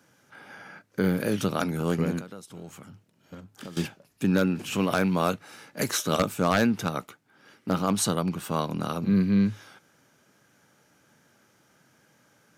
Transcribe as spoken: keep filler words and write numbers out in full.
äh, ältere Angehörige eine Katastrophe. Ja. Also ich bin dann schon einmal extra für einen Tag nach Amsterdam gefahren haben. Mhm.